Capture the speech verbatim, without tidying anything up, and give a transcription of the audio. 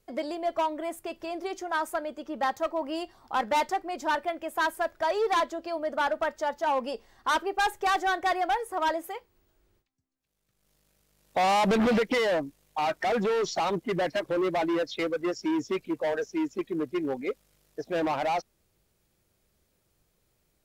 दिल्ली में कांग्रेस के केंद्रीय चुनाव समिति की बैठक होगी और बैठक में झारखंड के साथ साथ कई राज्यों के उम्मीदवारों पर चर्चा होगी। आपके पास क्या जानकारी अमर इस हवाले से? बिल्कुल, देखिए कल जो शाम की बैठक होने वाली है छह बजे सीईसी की, कांग्रेस सीईसी की मीटिंग होगी। इसमें महाराष्ट्र